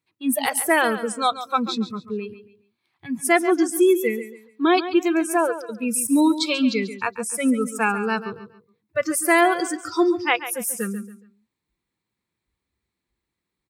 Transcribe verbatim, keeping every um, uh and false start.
means that a cell does not function properly, and several diseases might be the result of these small changes at the single cell level. But a cell is a complex system.